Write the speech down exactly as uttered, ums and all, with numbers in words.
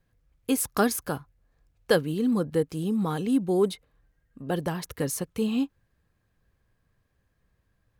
اس قرض کا طویل مدتی مالی بوجھ برداشت کر سکتے ہیں؟